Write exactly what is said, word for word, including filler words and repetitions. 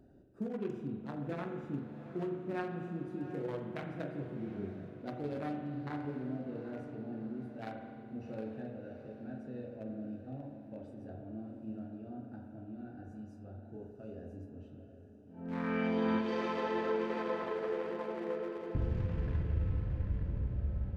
schulischen, organischen und thermischen Psychologen. Ganz herzlichen Glückwunsch. La Coran این هر دو مورد هست که ما امروز در مشارکت و در خدمت آلمانی ها، فارسی زبانان، ایرانیان، افغانیان عزیز و کردهای عزیز باشیم.